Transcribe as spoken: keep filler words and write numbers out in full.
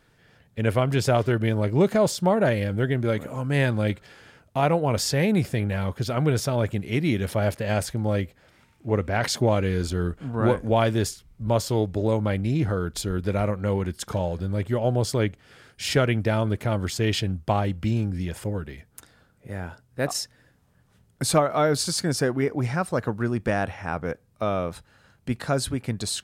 And if I'm just out there being like, look how smart I am, they're going to be like, oh man, like, I don't want to say anything now because I'm going to sound like an idiot if I have to ask them like what a back squat is or right. what, why this muscle below my knee hurts or that I don't know what it's called. And like, you're almost like shutting down the conversation by being the authority. Yeah. That's, so I was just going to say, we, we have like a really bad habit of, because we can, dis-